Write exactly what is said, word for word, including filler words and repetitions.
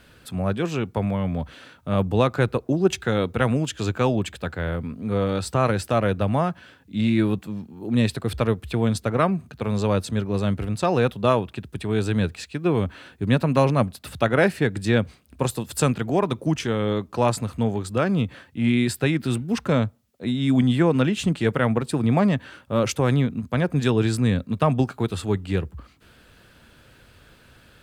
С молодежи, по-моему, была какая-то улочка, прям улочка-закоулочка такая, старые-старые дома, и вот у меня есть такой второй путевой инстаграм, который называется «Мир глазами провинциала», и я туда вот какие-то путевые заметки скидываю, и у меня там должна быть фотография, где просто в центре города куча классных новых зданий, и стоит избушка, и у нее наличники, я прям обратил внимание, что они, понятное дело, резные, но там был какой-то свой герб.